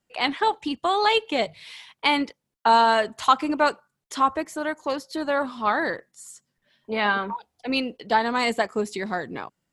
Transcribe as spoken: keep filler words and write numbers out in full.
and how people like it, and uh, talking about topics that are close to their hearts. Yeah. I mean, Dynamite, is that close to your heart? No.